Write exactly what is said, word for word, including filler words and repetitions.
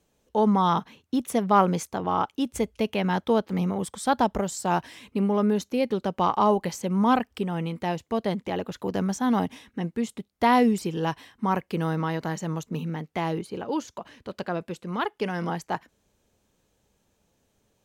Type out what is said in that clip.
omaa, itse valmistavaa, itse tekemää tuotetta, mihin mä uskon sata prossaa, niin mulla on myös tietyllä tapaa auke se markkinoinnin täyspotentiaali, koska kuten mä sanoin, mä en pysty täysillä markkinoimaan jotain semmoista, mihin mä en täysillä usko. Totta kai mä pystyn markkinoimaan sitä